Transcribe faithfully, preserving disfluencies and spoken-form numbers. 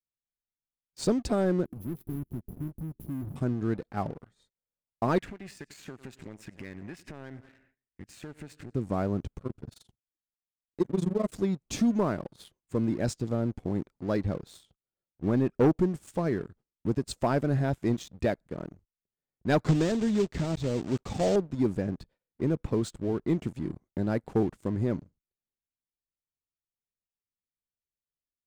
sometime just after twenty-two hundred hours, I twenty-six surfaced once again, and this time it surfaced with a violent purpose. It was roughly two miles from the Estevan Point Lighthouse when it opened fire with its five and a half inch deck gun. Now, Commander Yokata recalled the event in a post-war interview, and I quote from him.